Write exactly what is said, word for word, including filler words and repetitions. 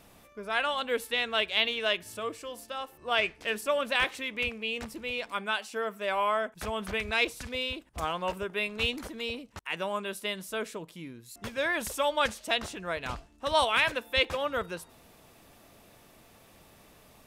Because I don't understand, like, any, like, social stuff. Like, if someone's actually being mean to me, I'm not sure if they are. If someone's being nice to me, I don't know if they're being mean to me. I don't understand social cues. There is so much tension right now. Hello, I am the fake owner of this